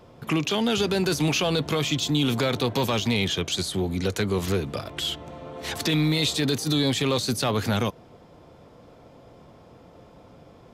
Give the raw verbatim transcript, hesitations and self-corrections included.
Kluczone, że będę zmuszony prosić Nilfgaard o poważniejsze przysługi, dlatego wybacz. W tym mieście decydują się losy całych narodów.